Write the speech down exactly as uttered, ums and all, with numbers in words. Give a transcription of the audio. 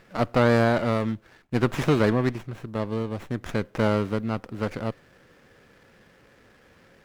A to je, um, mně to přišlo zajímavé, když jsme se bavili vlastně před uh, nad začátkem